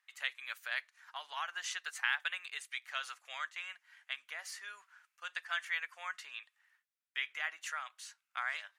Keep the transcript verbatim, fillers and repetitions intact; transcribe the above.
taking effect. A lot of the shit that's happening is because of quarantine, and guess who put the country into quarantine? Big Daddy Trumps, alright? Yeah.